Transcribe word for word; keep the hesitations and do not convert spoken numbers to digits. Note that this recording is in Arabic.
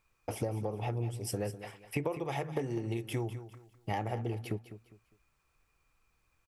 افلام برضه، بحب المسلسلات. في برضه بحب اليوتيوب، يعني بحب اليوتيوب.